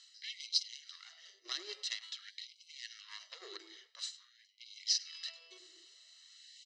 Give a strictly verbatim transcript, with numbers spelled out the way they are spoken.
Meaning Sandra may attempt to repeat the animal on board before it is exit.